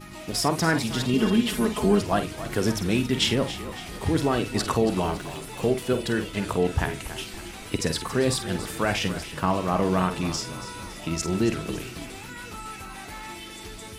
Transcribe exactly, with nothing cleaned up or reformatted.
Well, sometimes you just need to reach for a Coors Light because it's made to chill. Coors Light is cold lagered, cold filtered, and cold packaged. It's as crisp and refreshing as the Colorado Rockies. It is literally